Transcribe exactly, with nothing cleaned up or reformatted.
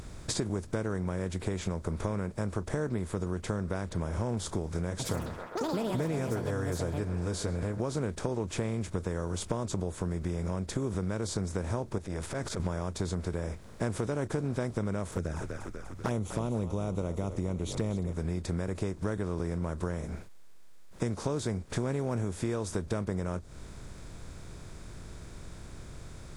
assisted with bettering my educational component and prepared me for the return back to my home school the next term. Many other areas I didn't listen, and it wasn't a total change, but they are responsible for me being on two of the medicines that help with the effects of my autism today, and for that I couldn't thank them enough for that. I am finally glad that I got the understanding of the need to medicate regularly in my brain. In closing, to anyone who feels that dumping an autism